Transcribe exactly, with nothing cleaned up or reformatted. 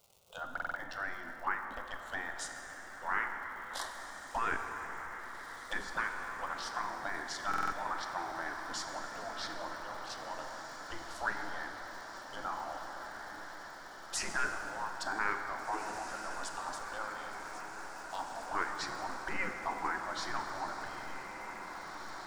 She don't want to be